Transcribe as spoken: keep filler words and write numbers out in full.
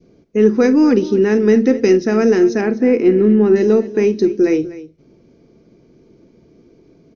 El juego originalmente pensaba lanzarse en un modelo pay-to-play.